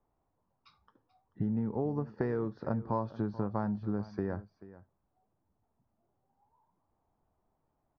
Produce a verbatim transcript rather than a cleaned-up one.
He knew all the fields and pastures of Andalusia.